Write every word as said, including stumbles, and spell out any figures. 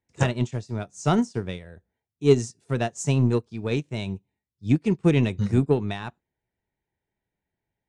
kind of interesting about Sun Surveyor is for that same Milky Way thing, you can put in a mm-hmm. Google map